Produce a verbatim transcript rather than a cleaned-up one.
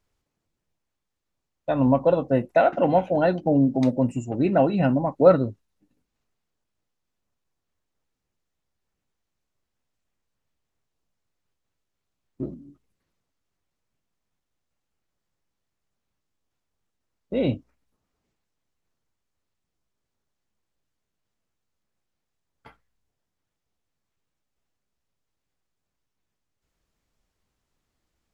O sea, no me acuerdo, te- estaba traumado con algo, con, como con su sobrina o hija, no me acuerdo. Sí,